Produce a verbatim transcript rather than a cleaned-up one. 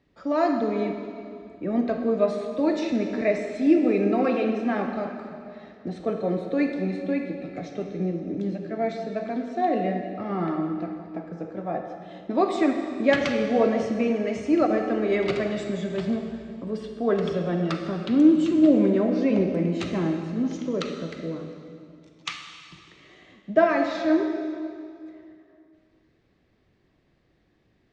Кладу, и, и он такой восточный, красивый, но я не знаю, как, насколько он стойкий, не стойкий, пока что ты не, не закрываешься до конца, или, а, он так, так и закрывается. Ну, в общем, я же его на себе не носила, поэтому я его, конечно же, возьму в использование. Так, ну ничего, у меня уже не помещается, ну что это такое? Дальше.